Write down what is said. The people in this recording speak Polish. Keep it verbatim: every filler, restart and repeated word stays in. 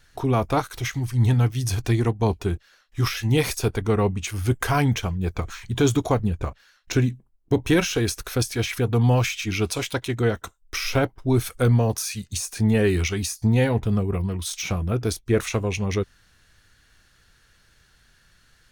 latach ktoś mówi, nienawidzę tej roboty, już nie chcę tego robić, wykańcza mnie to. I to jest dokładnie to. Czyli po pierwsze jest kwestia świadomości, że coś takiego jak przepływ emocji istnieje, że istnieją te neurony lustrzane, to jest pierwsza ważna rzecz.